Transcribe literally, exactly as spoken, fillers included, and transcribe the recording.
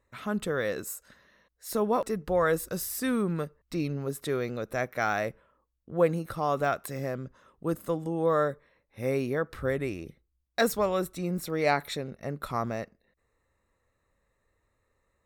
Hunter is. So what did Boris assume Dean was doing with that guy when he called out to him with the lure, "Hey, you're pretty," as well as Dean's reaction and comment?